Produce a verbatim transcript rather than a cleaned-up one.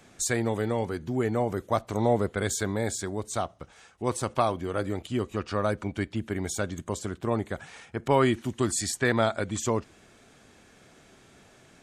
sei nove nove due nove quattro nove per sms, whatsapp, whatsapp audio, radio anch'io, chiocciola rai punto it per i messaggi di posta elettronica e poi tutto il sistema di social.